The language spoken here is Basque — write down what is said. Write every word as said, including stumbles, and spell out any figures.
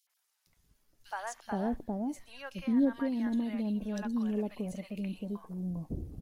Bada, bada, ez dioke Ana Maria Andreari inolako erreferentziarik egingo.